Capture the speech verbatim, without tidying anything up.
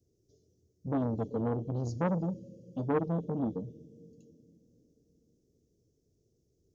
Van de color gris-verde y verde oliva.